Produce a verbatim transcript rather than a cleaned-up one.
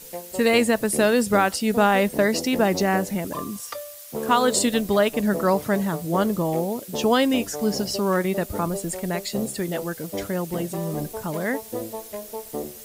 Today's episode is brought to you by Thirsty by Jazz Hammonds. College student Blake and her girlfriend have one goal: join the exclusive sorority that promises connections to a network of trailblazing women of color.